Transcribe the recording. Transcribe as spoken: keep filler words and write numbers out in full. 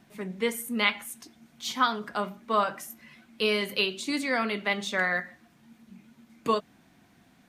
for this next chunk of books is a choose your own adventure book.